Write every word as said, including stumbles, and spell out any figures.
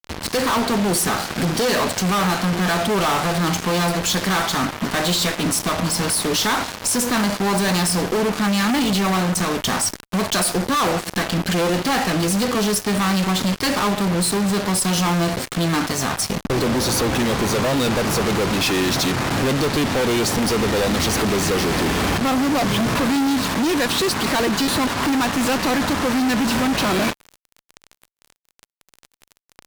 W tych autobusach, gdy odczuwana temperatura wewnątrz pojazdu przekracza dwadzieścia pięć stopni Celsjusza, systemy chłodzenia są uruchamiane i działają cały czas. Podczas upałów takim priorytetem jest wykorzystywanie właśnie tych autobusów wyposażonych w klimatyzację. Autobusy są klimatyzowane, bardzo wygodnie się jeździ. Jak do tej pory jestem zadowolony, wszystko bez zarzutu. Bardzo dobrze. Powinni, nie we wszystkich, ale gdzie są klimatyzatory, to powinny być włączone.